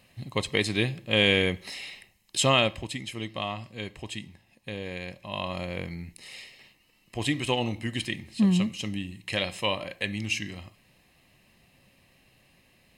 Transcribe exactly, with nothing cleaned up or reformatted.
går tilbage til det, øh, så er protein selvfølgelig ikke bare øh, protein. Øh, og øh, protein består af nogle byggesten, som, mm-hmm. som, som vi kalder for aminosyrer.